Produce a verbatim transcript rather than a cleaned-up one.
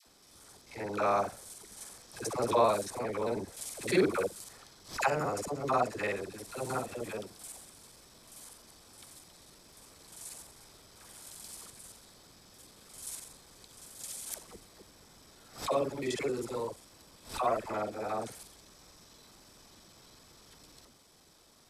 And uh, just tons of ball. I just want to go in and do it, but I don't know. There's something about it today that just does not feel good. So I'm be sure there's no car coming out of the house.